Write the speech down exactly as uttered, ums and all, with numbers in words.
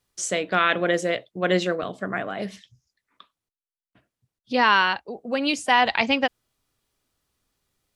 say, God, what is it? What is your will for my life? Yeah. When you said, I think that